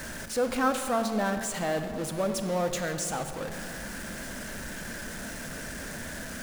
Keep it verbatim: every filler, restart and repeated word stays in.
So Count Frontenac's head was once more turned southward.